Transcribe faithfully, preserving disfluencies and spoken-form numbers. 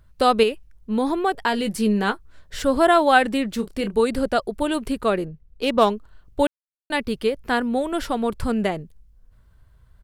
তবে, মুহম্মদ আলী জিন্নাহ সোহরাওয়ার্দীর যুক্তির বৈধতা উপলব্ধি করেন এবং পরিকল্পনাটিকে তাঁর মৌন সমর্থন দেন।